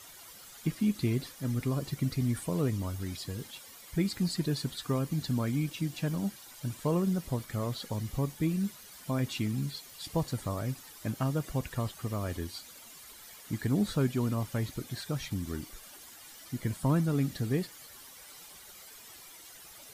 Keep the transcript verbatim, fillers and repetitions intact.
If you did and would like to continue following my research, please consider subscribing to my YouTube channel and following the podcast on Podbean, iTunes, Spotify and other podcast providers. You can also join our Facebook discussion group. You can find the link to this